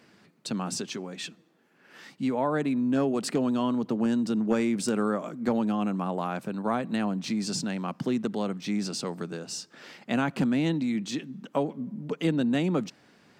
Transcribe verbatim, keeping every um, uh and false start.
to my situation. You already know what's going on with the winds and waves that are going on in my life. And right now, in Jesus' name, I plead the blood of Jesus over this. And I command you, in the name of